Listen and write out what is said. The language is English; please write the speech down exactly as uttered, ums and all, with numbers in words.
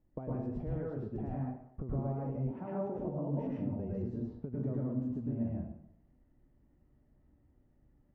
by this terrorist attack provide a powerful emotional basis for the government's demand.